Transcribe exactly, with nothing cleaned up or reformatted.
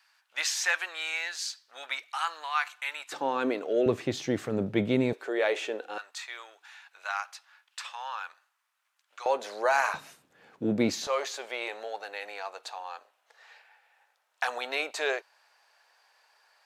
This seven years will be unlike any time in all of history from the beginning of creation until that time. God's wrath will be so severe more than any other time. And we need to